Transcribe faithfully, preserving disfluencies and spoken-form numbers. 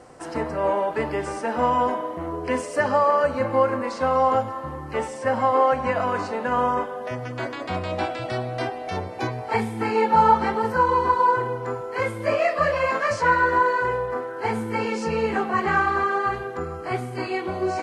کتاب قصه ها، قصه های پرنشاط، قصه های آشنا. قصه باغ بزرگ، قصه گل قشنگ، قصه شیر و پلنگ، قصه موش